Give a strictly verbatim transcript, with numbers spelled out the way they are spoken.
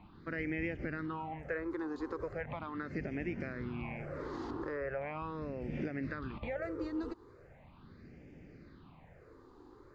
Hora y media esperando un tren que necesito coger para una cita médica y eh, lo veo lamentable. Yo lo entiendo que